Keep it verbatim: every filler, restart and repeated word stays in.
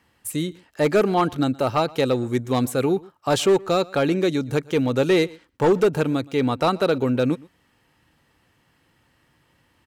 C ಎಗರ್ಮಾಂಟ್ನಂತಹ ಕೆಲವು ವಿದ್ವಾಂಸರು ಅಶೋಕ ಕಳಿಂಗ ಯುದ್ಧಕ್ಕೆ ಮೊದಲೇ ಬೌದ್ಧಧರ್ಮಕ್ಕೆ ಮತಾಂತರಗೊಂಡನು